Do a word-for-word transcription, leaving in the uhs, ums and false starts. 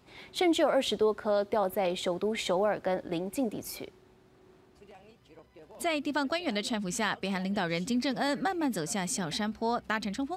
甚至有二十多颗掉在首都首尔跟邻近地区。 在地方官员的搀扶下，北韩领导人金正恩慢慢走下小山坡，搭乘冲锋